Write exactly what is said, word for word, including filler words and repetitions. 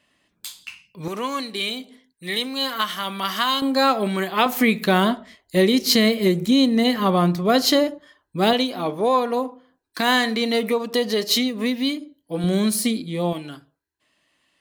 Burundi ni rimwe aha mahanga omuri Africa erikye eriine abantu bakye bari abooro kandi n'eby'obutegyeki bibi omu nsi yoona.